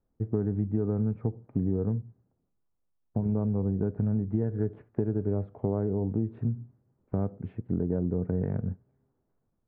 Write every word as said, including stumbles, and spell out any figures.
Böyle videolarını çok biliyorum. Ondan dolayı zaten hani diğer rakipleri de biraz kolay olduğu için rahat bir şekilde geldi oraya yani.